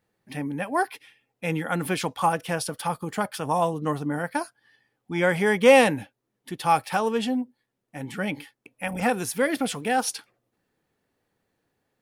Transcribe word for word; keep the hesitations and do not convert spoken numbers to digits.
Entertainment Network and your unofficial podcast of taco trucks of all of North America. We are here again to talk television and drink. And we have this very special guest.